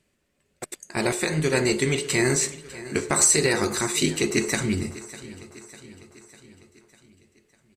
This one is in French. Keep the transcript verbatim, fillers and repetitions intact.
À la fin de l'année deux mille quinze, le parcellaire graphique était terminé.